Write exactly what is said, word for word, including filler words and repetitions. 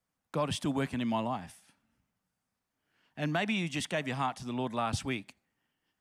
God is still working in my life. And maybe you just gave your heart to the Lord last week